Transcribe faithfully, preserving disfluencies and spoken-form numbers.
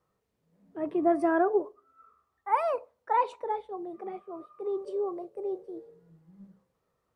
मैं किधर जा रहा हूँ? क्रैश क्रैश हो गई क्रैश हो गई क्रेजी हो गई क्रेजी